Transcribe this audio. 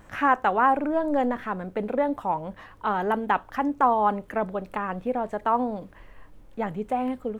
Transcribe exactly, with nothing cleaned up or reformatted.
ค่ะแต่ว่าเรื่องเงินนะคะมันเป็นเรื่องของเอ่อลำดับขั้นตอนกระบวนการที่เราจะต้องอย่างที่แจ้งให้คุณ